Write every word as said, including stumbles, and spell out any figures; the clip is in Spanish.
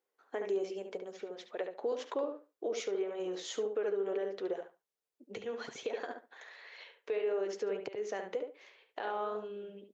Al día siguiente nos fuimos para Cusco. Uy, oye, me dio súper duro la altura. Demasiado. Pero estuvo interesante. Am,